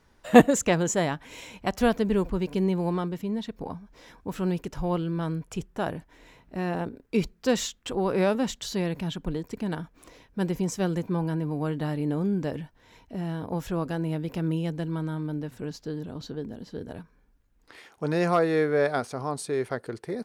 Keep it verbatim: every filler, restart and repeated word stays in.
ska jag väl säga. Jag tror att det beror på vilken nivå man befinner sig på och från vilket håll man tittar. Uh, ytterst och överst så är det kanske politikerna, men det finns väldigt många nivåer där inunder. Uh, och frågan är vilka medel man använder för att styra och så vidare och så vidare. Och ni har ju, alltså Hans är ju fakultet